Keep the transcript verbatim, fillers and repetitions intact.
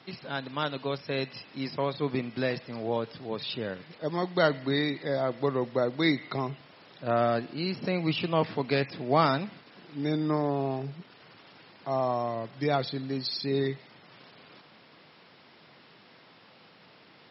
And the man of God said he's also been blessed in what was shared. Uh, he's saying we should not forget one. Nínú bí a ṣe lè ṣe